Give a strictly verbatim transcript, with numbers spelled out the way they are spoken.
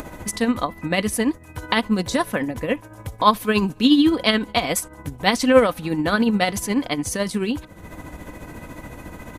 System of Medicine at Muzaffarnagar, offering B U M S, Bachelor of Unani Medicine and Surgery,